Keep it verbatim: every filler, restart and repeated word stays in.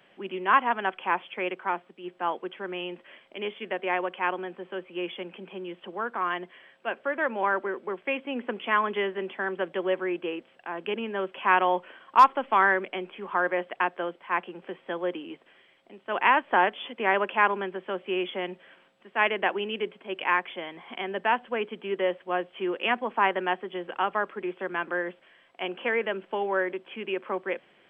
We do not have enough cash trade across the beef belt, which remains an issue that the Iowa Cattlemen's Association continues to work on. But furthermore, we're, we're facing some challenges in terms of delivery dates, uh, getting those cattle off the farm and to harvest at those packing facilities. And so as such, the Iowa Cattlemen's Association decided that we needed to take action. And the best way to do this was to amplify the messages of our producer members and carry them forward to the appropriate